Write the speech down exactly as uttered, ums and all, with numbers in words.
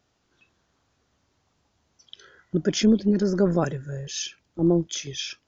ну почему ты не разговариваешь а молчишь